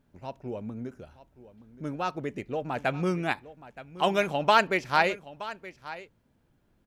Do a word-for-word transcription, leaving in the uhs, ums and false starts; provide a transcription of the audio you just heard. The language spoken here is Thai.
ครอบครัวมึงนึกเหรอมึงว่ากูไปติดโรคมาแต่มึงอ่ะเอาเงินของบ้านไปใช้